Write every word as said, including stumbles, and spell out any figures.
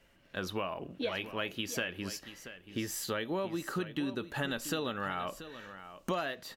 as well. Yeah. Like like he yeah. said, he's like he said, he's, he's like, well, we could like, do well, the we penicillin do route, penicillin route, but